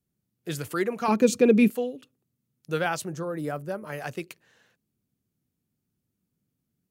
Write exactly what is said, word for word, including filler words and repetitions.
Is the Freedom Caucus going to be fooled? The vast majority of them? I, I think